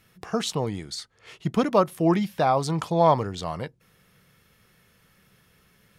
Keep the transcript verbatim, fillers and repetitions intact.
Personal use. He put about forty thousand kilometers on it.